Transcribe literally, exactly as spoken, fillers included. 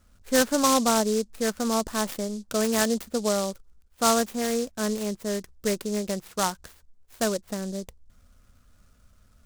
pure from all body, pure from all passion, going out into the world, solitary, unanswered, breaking against rocks. So it sounded.